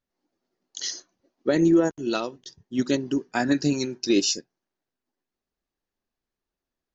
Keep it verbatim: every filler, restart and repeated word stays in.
When you are loved, you can do anything in creation.